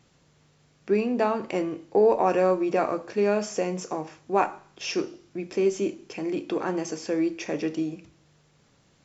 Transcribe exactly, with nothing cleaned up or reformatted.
bringing down an old order without a clear sense of what should replace it can lead to unnecessary tragedy